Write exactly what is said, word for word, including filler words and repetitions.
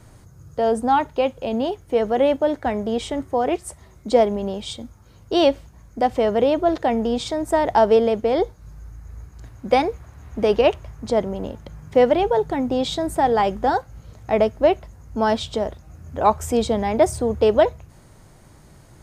does not get any favorable condition for its germination. If the favorable conditions are available, then they get germinate. Favorable conditions are like the adequate moisture, oxygen and a suitable